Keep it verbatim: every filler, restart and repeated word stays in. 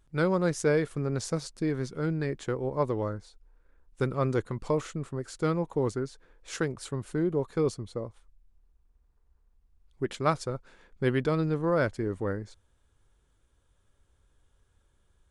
No one, I say, from the necessity of his own nature or otherwise, than under compulsion from external causes, shrinks from food or kills himself, which latter may be done in a variety of ways.